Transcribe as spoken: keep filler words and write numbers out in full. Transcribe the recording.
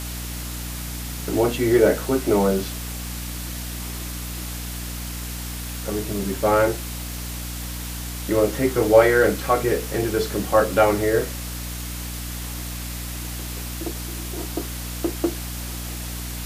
And once you hear that click noise, everything will be fine. You want to take the wire and tuck it into this compartment down here.